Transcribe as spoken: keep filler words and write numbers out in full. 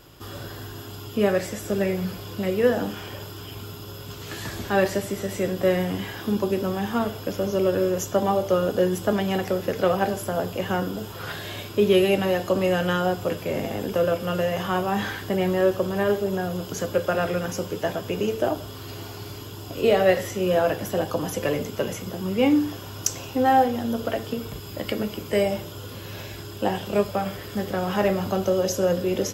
Y a ver si esto le, le ayuda. A ver si así se siente un poquito mejor, porque esos dolores de estómago, todo, desde esta mañana que me fui a trabajar se estaba quejando. Y llegué y no había comido nada porque el dolor no le dejaba. Tenía miedo de comer algo y nada, me puse a prepararle una sopita rapidito. Y a ver si ahora que se la coma así calentito le sienta muy bien. Y nada, yo ando por aquí, ya que me quité la ropa de trabajar y más con todo esto del virus.